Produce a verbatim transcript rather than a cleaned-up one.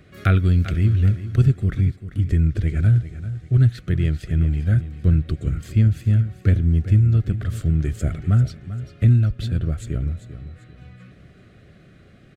Algo increíble puede ocurrir y te entregará una experiencia en unidad con tu conciencia, permitiéndote profundizar más en la observación.